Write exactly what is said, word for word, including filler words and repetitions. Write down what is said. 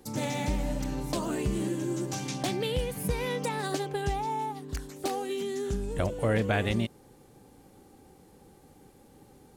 Don't worry about any